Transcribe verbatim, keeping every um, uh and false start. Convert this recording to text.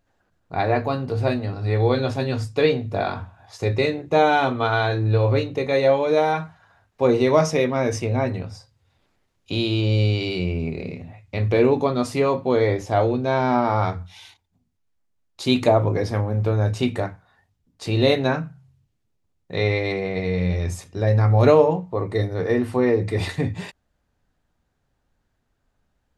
¿Hará cuántos años? Llegó en los años treinta, setenta más los veinte que hay ahora, pues llegó hace más de cien años. Y en Perú conoció pues a una chica, porque en ese momento una chica chilena, eh, la enamoró, porque él fue el que